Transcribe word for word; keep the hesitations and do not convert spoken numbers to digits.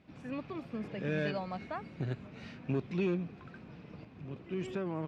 Siz mutlu musunuz peki ee, Düzce'de olmaktan? Mutluyum. Mutluysam